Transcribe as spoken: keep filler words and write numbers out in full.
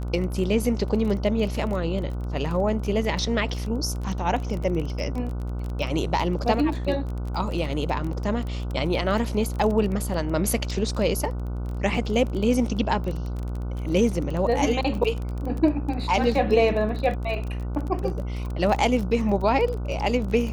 انت لازم تكوني منتميه لفئه معينه، فاللي هو انت لازم عشان معاكي فلوس هتعرفي تنتمي للفئه دي. يعني بقى المجتمع اه يعني بقى المجتمع يعني انا اعرف ناس اول مثلا ما مسكت فلوس كويسه راحت لاب لازم تجيب ابل، لازم اللي هو الف ب مش ماشيه بلاب، انا ماشيه بماك اللي هو الف ب موبايل، الف ب